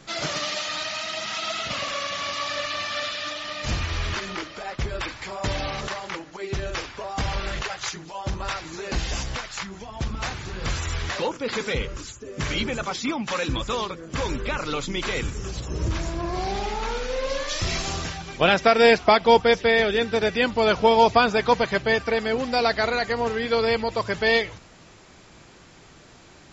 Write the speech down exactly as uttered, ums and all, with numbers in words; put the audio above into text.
Cope G P. Vive la pasión por el motor con Carlos Miquel. Buenas tardes, Paco, Pepe, oyentes de Tiempo de Juego, fans de Cope G P. Tremenda la carrera que hemos vivido de MotoGP.